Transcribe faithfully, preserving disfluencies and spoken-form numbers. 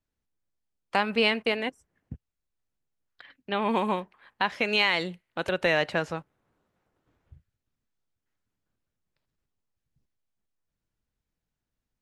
¿También tienes? No. Ah, genial. Otro tedachoso.